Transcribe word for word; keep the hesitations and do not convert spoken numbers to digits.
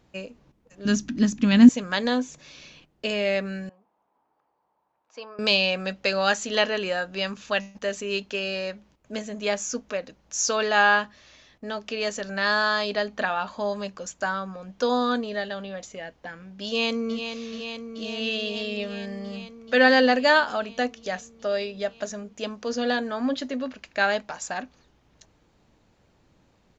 eh, los- las primeras semanas, em, sí, me, me pegó así la realidad bien fuerte, así de que me sentía súper sola, no quería hacer nada, ir al trabajo me costaba un montón, ir a la universidad también. Y, mm, pero a la larga, ahorita que ya estoy, ya pasé un tiempo sola, no mucho tiempo porque acaba de pasar,